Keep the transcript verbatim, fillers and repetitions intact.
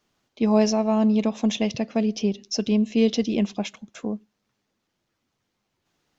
Die Häuser waren jedoch von schlechter Qualität, zudem fehlte die Infrastruktur.